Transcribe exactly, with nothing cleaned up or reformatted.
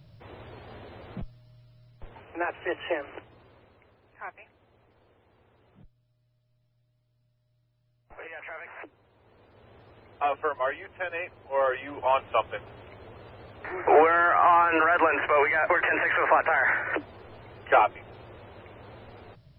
And that fits him. Copy. What do you got, traffic? Uh, firm, are you ten eight or are you on something? We're on Redlands, but we got, we're ten six with a flat tire. Copy.